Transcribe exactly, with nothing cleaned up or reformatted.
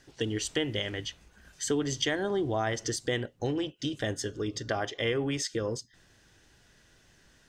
than your spin damage, so it is generally wise to spin only defensively to dodge AoE skills